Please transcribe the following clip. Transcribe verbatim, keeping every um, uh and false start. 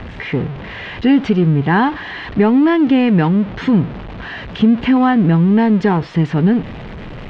마크를 드립니다. 명란계의 명품 김태환 명란젓에서는